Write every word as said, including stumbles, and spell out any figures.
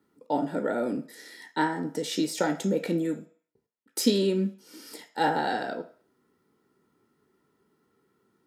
on her own, and she's trying to make a new team. Uh,